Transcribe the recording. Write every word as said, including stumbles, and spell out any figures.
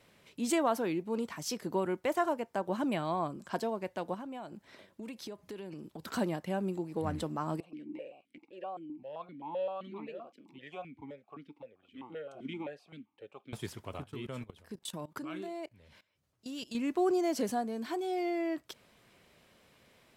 이제 와서 일본이 다시 그거를 뺏어가겠다고 하면, 가져가겠다고 하면 우리 기업들은 어떡하냐, 대한민국 이거 완전 망하게 생겼네, 이런 망하게 망하는 거죠. 일견 보면 그럴듯한 논리죠. 네. 우리가 했으면 저쪽도 할 수 있을 거다, 그쵸, 이런 거죠. 그렇죠. 근데 네. 이 일본인의 재산은 한일